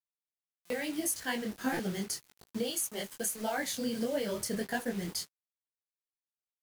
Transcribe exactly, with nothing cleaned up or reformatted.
During his time in Parliament, Naismith was largely loyal to the government.